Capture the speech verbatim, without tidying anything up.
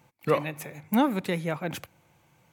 Ja. Tendenziell. Ne? Wird ja hier auch entsprechend